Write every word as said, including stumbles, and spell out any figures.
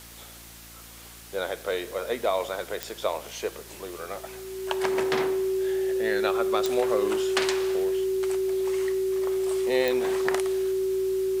Then I had to pay well, eight dollars. I had to pay six dollars to ship it, believe it or not. And I'll have to buy some more hose, of course. And